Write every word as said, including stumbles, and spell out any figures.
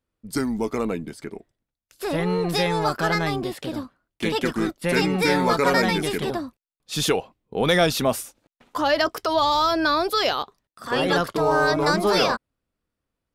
全然わからないんですけど。全然わからないんですけど。結局全然わからないんですけど。師匠、お願いします。快楽とは何ぞや。快楽とは何ぞや。